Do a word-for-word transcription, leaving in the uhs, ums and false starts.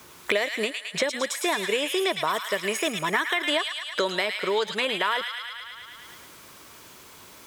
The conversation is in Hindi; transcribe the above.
क्लर्क ने जब मुझसे अंग्रेजी में बात करने से मना कर दिया तो मैं क्रोध में लाल